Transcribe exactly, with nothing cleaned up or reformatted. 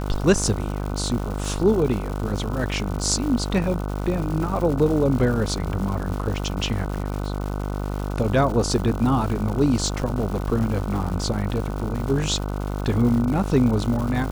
simplicity and superfluity of resurrection seems to have been not a little embarrassing to modern Christian champions, though doubtless it did not in the least trouble the primitive non-scientific believers, to whom nothing was more natural